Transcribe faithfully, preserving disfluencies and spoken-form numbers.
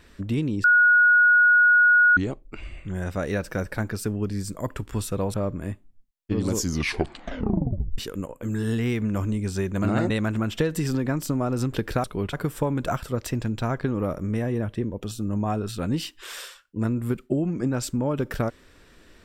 Denis. Ja. Ja, das war eh das Krankeste, wo die diesen Oktopus da raus haben, ey. Ja, die meinst diese Shop. Ich habe im Leben noch nie gesehen. Man, man, nee, man, man stellt sich so eine ganz normale, simple Krake vor mit acht oder zehn Tentakeln oder mehr, je nachdem, ob es normal ist oder nicht. Und dann wird oben in das Maul der Krake